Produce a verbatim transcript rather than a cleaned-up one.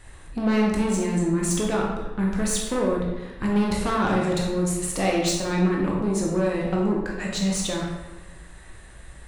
In my enthusiasm, I stood up, I pressed forward, I leaned far over towards the stage that I might not lose a word, a look, a gesture.